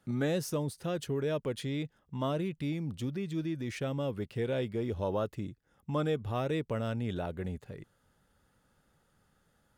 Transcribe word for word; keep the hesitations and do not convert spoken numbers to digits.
મેં સંસ્થા છોડ્યા પછી મારી ટીમ જુદી જુદી દિશામાં વિખેરાઈ ગઈ હોવાથી મને ભારેપણાની લાગણી થઈ.